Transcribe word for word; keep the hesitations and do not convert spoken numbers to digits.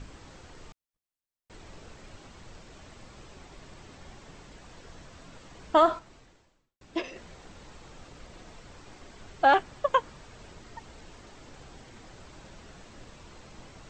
Hah?